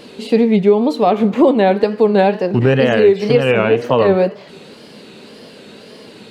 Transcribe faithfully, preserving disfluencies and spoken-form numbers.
Bir sürü videomuz var. Bu nerede, bu nerede? Bu nereye ait, şu nereye ait falan. Evet.